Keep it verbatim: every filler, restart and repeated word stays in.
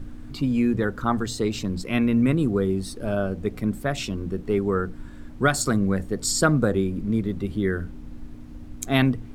to you their conversations, and in many ways uh, the confession that they were wrestling with that somebody needed to hear. And